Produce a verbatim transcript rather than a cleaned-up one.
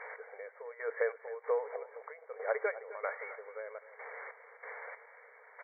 ですね、そういう戦法とその職員とのやり取りのお話でございます。